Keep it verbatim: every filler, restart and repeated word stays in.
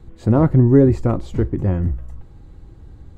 So now I can really start to strip it down.